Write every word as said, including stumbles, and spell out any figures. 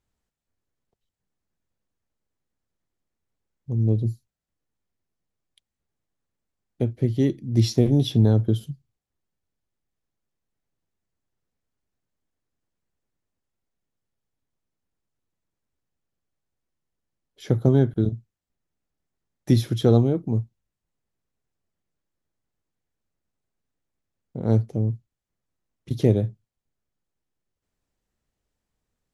Anladım. E peki dişlerin için ne yapıyorsun? Şaka mı yapıyorsun? Diş fırçalama yok mu? Evet, tamam. Bir kere.